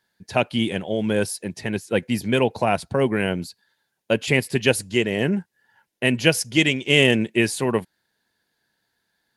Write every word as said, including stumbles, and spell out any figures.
Kentucky and Ole Miss and Tennessee, like these middle class programs, a chance to just get in, and just getting in is sort of